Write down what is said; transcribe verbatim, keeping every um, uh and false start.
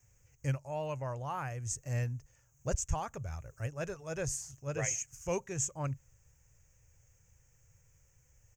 in all of our lives, and let's talk about it, right? Let it let us let right. us focus on